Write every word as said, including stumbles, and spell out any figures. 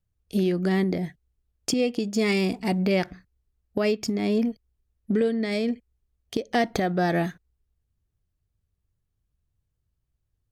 I Uganda tye ki jange adek White Nile, Blue Nile ki Atta Bara.